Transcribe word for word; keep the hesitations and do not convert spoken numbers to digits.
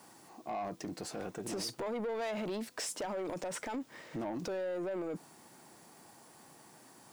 a týmto sa ja tak... Cez pohybové hry k vzťahovým otázkam. No. To je zaujímavé.